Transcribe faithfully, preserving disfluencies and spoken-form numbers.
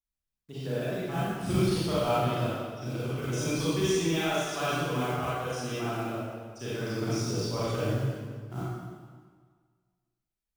Ich, äh, ich meine, fünfzig Quadratmeter sind das. Das sind so ein bisschen mehr als zwei Supermarktparkplätze nebeneinander. Circa, so kannst du dir das vorstellen. Ja.